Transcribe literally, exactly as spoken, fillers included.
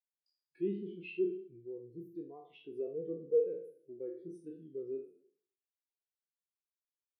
Griechische Schriften wurden systematisch gesammelt und übersetzt, wobei christliche übersetzt